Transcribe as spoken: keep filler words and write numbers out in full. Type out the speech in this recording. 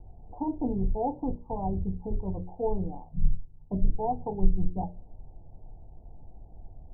company also tried to take over Chorion, but the offer was rejected.